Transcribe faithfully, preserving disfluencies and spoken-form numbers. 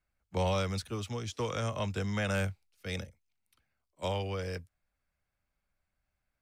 hvor øh, man skriver små historier om dem, man er fan af. Og øh,